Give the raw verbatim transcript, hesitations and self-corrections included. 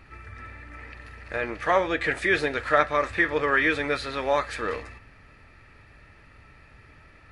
and probably confusing the crap out of people who are using this as a walkthrough.